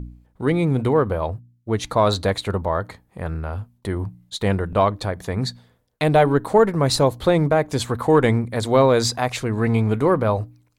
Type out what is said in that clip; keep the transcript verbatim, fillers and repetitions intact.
Ringing the doorbell, which caused Dexter to bark and uh, do standard dog-type things, and I recorded myself playing back this recording as well as actually ringing the doorbell,